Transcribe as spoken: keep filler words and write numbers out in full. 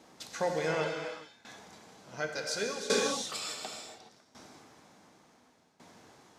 Probably aren't. I hope that seals.